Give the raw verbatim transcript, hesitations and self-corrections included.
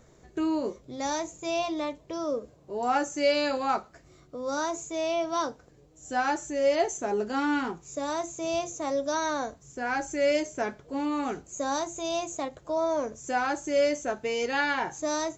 to, ल से लट्टू, व से वक, व से वक, स से सलगाम, स से सलगाम, स से षटकोण, स से षटकोण, स से सपेरा, स